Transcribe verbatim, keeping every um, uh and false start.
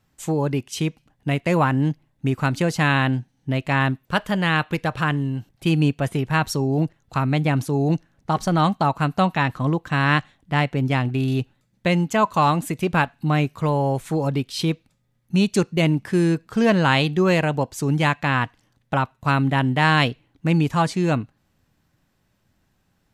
ฟูโอดิกชิปในไต้หวันมีความเชี่ยวชาญในการพัฒนาผลิตภัณฑ์ที่มีประสิทธิภาพสูงความแม่นยำสูงตอบสนองต่อความต้องการของลูกค้าได้เป็นอย่างดีเป็นเจ้าของสิทธิบัตรไมโครฟูโอดิกชิปมีจุดเด่นคือเคลื่อนไหลด้วยระบบสูญญากาศปรับความดันได้ไม่มีท่อเชื่อม